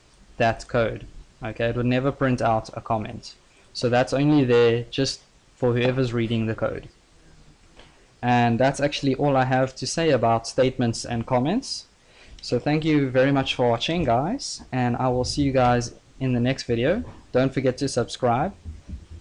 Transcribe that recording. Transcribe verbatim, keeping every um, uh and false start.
that code. Okay, it would never print out a comment. So that's only there just for whoever's reading the code. And that's actually all I have to say about statements and comments. So thank you very much for watching, guys, and I will see you guys in the next video. Don't forget to subscribe.